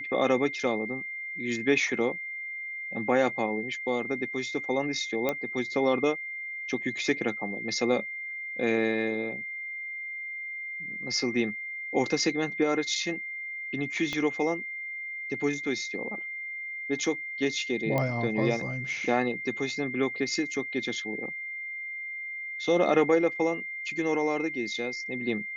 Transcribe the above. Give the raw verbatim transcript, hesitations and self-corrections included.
bir araba kiraladım. yüz beş euro. Yani bayağı pahalıymış. Bu arada depozito falan da istiyorlar. Depozitolarda çok yüksek rakamlar. Mesela ee, nasıl diyeyim? Orta segment bir araç için bin iki yüz euro falan depozito istiyorlar. Ve çok geç geri Bayağı dönüyor. Yani fazlaymış. yani depozitonun blokesi çok geç açılıyor. Sonra arabayla falan iki gün oralarda gezeceğiz. Ne bileyim